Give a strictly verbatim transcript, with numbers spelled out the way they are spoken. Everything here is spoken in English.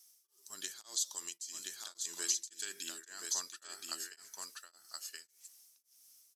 on the House Committee on the House investigated the Iran Contra affair.